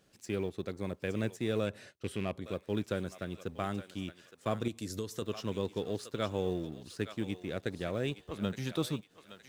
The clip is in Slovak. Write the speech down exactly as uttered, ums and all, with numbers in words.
cieľov sú tzv. Pevné ciele, čo sú napríklad policajné stanice, banky, fabriky s dostatočnou veľkou ostrahou, security a tak ďalej. Čiže to sú